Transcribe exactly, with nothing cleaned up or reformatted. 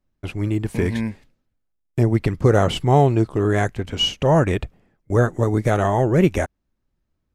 we need to fix. Mm-hmm. And we can put our small nuclear reactor to start it where, where we got our already got.